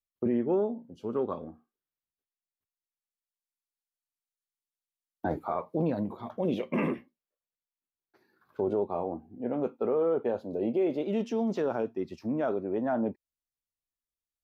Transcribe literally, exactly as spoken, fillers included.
그리고 조조 가운. 아니, 가운이 아니고 가운이죠. 조조 가운. 이런 것들을 배웠습니다. 이게 이제 일중 제어할 때 이제 중요하거든요. 왜냐하면